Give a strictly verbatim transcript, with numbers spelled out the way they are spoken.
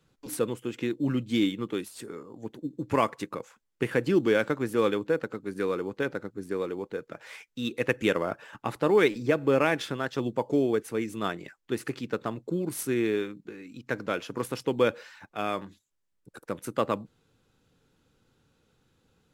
ну, с точки у людей, ну, то есть вот у, у практиков. Приходил бы, а как вы сделали вот это, как вы сделали вот это, как вы сделали вот это. И это первое. А второе, я бы раньше начал упаковывать свои знания. То есть какие-то там курсы и так дальше. Просто чтобы, э, как там цитата,